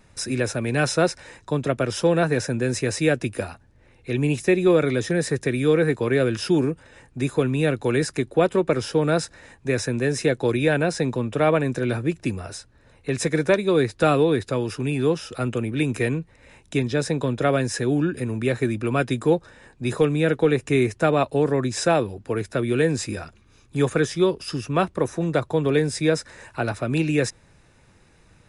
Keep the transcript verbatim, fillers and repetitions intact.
y las amenazas contra personas de ascendencia asiática. El Ministerio de Relaciones Exteriores de Corea del Sur dijo el miércoles que cuatro personas de ascendencia coreana se encontraban entre las víctimas. El secretario de Estado de Estados Unidos, Antony Blinken, quien ya se encontraba en Seúl en un viaje diplomático, dijo el miércoles que estaba horrorizado por esta violencia y ofreció sus más profundas condolencias a las familias